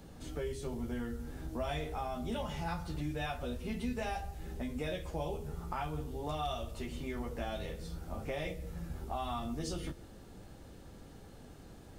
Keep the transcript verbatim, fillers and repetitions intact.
Space over there, right? Um, you don't have to do that, but if you do that and get a quote, I would love to hear what that is, okay? Um, this is